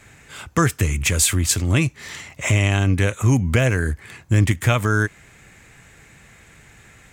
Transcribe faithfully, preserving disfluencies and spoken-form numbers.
birthday just recently, and uh, who better than to cover